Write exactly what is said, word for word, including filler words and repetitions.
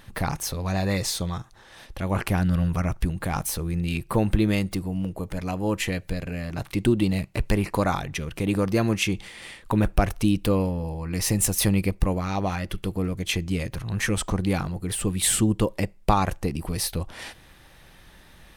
cazzo, vale adesso, ma tra qualche anno non varrà più un cazzo. Quindi complimenti comunque per la voce, per l'attitudine e per il coraggio, perché ricordiamoci com'è partito, le sensazioni che provava e tutto quello che c'è dietro. Non ce lo scordiamo che il suo vissuto è parte di questo